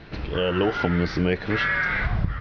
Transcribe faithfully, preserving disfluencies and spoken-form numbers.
Louco mesmo, meekers.